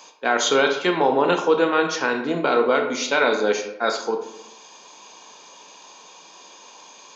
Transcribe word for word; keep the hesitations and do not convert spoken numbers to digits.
در صورتی که مامان خود من چندین برابر بیشتر ازش از خود